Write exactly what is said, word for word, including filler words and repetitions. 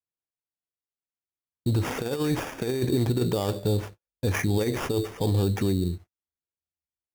The fairies fade into the darkness as she wakes up from her dream.